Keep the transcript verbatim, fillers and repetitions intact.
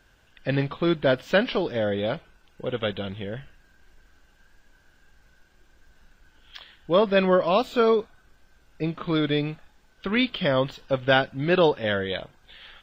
and include that central area, what have I done here? Well, then we're also including three counts of that middle area.